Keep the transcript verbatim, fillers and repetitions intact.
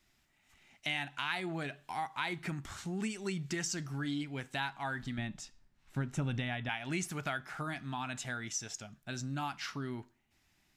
And I would, I completely disagree with that argument for till the day I die, at least with our current monetary system. That is not true